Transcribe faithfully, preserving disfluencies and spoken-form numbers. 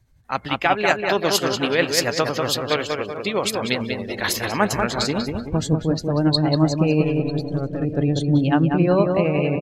aplicable a todos los niveles y a todos los sectores productivos también de Castilla-La Mancha, ¿no es así? Por supuesto, bueno, sabemos que nuestro territorio es muy amplio, eh,